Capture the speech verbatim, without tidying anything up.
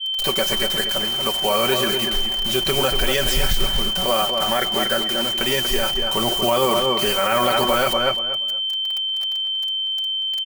Esto que hace que crezcan los jugadores y el equipo. Yo tengo una experiencia, se lo contaba a Marco y tal, tengo una experiencia con un jugador que ganaron la Copa de África.